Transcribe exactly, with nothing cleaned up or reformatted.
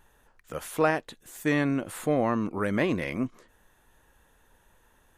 The flat, thin form remaining